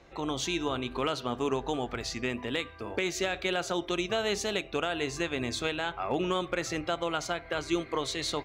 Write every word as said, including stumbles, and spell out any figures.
conocido a Nicolás Maduro como presidente electo, pese a que las autoridades electorales de Venezuela aún no han presentado las actas de un proceso